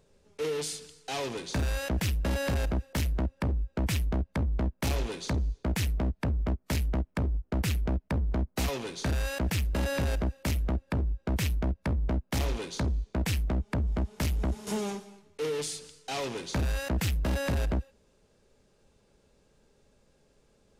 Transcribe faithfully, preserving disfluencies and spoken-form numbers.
is Elvis. Elvis. Elvis. Elvis. Who is Elvis?